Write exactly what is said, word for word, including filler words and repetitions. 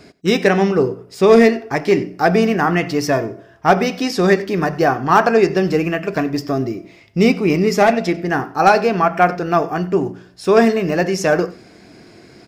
ఈ క్రమంలో సోహెల్, అఖిల్ అభిని నామినేట్ చేశారు. అభికి సోహెల్కి మధ్య మాటల యుద్ధం జరిగినట్లు కనిపిస్తోంది. నీకు ఎన్నిసార్లు చెప్పినా అలాగే మాట్లాడుతున్నావు అంటూ సోహెల్ని నిలదీశాడు.